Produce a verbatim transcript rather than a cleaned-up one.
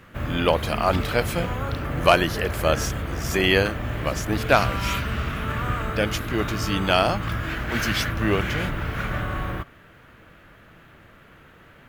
Lotte antreffe, weil ich etwas sehe, was nicht da ist. Dann spürte sie nach und sie spürte,